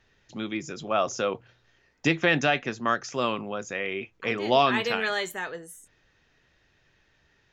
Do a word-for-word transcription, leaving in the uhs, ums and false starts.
movies as well. So Dick Van Dyke as Mark Sloan was a, a long time. I didn't realize that was...